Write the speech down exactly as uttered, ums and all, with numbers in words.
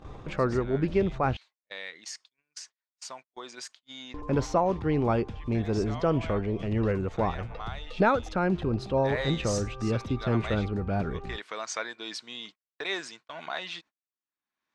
The charger will begin flashing. And a solid green light means that it is done charging and you're ready to fly. Now it's time to install and charge the S T ten transmitter battery.